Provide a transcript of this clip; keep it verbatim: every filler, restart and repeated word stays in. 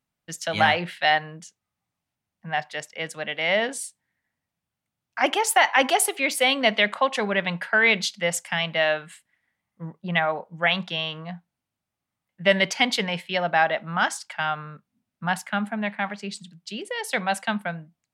to yeah. life, and and that just is what it is. I guess that I guess if you're saying that their culture would have encouraged this kind of, you know, ranking, then the tension they feel about it must come must come from their conversations with Jesus, or must come from